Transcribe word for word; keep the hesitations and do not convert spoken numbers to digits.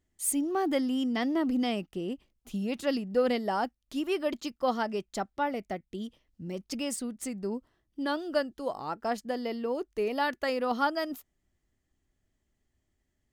ಸಿನ್ಮಾದಲ್ಲಿ ನನ್ ಅಭಿನಯಕ್ಕೆ ಥಿಯೇಟ್ರಲ್ಲಿದ್ದೋರೆಲ್ಲ ಕಿವಿಗಡಚಿಕ್ಕೋ ಹಾಗೆ ಚಪ್ಪಾಳೆ ತಟ್ಟಿ ಮೆಚ್ಗೆ ಸೂಚ್ಸಿದ್ದು ನಂಗಂತೂ ಆಕಾಶ್ದಲ್ಲೆಲ್ಲೋ ತೇಲಾಡ್ತಾ ಇರೋ ಹಾಗ್ ಅನ್ಸ್ತು.